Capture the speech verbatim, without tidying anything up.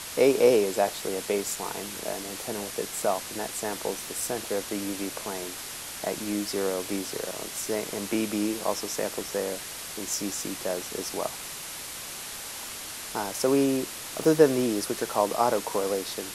A A is actually a baseline, an antenna with itself, and that samples the center of the U V plane at U zero, V zero. And B B also samples there, and C C does as well. Uh, so we, other than these, which are called autocorrelation,